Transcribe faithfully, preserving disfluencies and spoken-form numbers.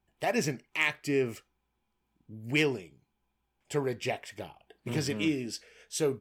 that is an active willing to reject God, because mm-hmm. it is so